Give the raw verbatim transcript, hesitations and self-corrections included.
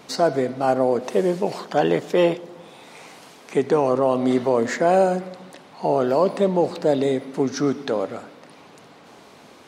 سب مراتب مختلفه که دارا می باشد حالات مختلف وجود دارد.